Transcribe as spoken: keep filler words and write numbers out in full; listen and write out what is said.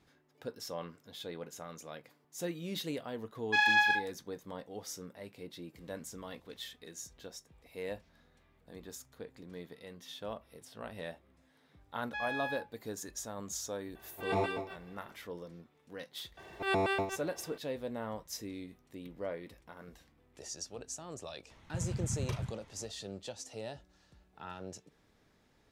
put this on and show you what it sounds like. So usually I record these videos with my awesome A K G condenser mic, which is just here. Let me just quickly move it into shot. It's right here. And I love it because it sounds so full and natural and rich. So let's switch over now to the Rode, and this is what it sounds like. As you can see, I've got it positioned just here, and